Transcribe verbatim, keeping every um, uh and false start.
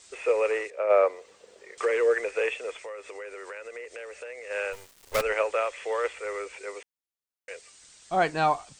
facility. Um, great organization as far as the way that we ran the meet and everything, and weather held out for us. It was it was. All right, now